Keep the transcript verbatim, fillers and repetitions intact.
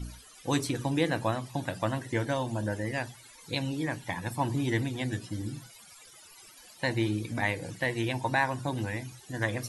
Ôi chị không biết là có không phải có năng khiếu đâu, mà đợt đấy là em nghĩ là cả cái phòng thi đấy mình em được chín. Tại vì bài tại vì em có ba con không rồi ấy, nên là em